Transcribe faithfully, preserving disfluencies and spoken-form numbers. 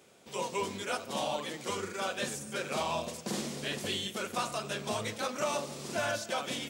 Då hungrat magen kurrar desperat, med tvivel fastande magekamrat, när ska vi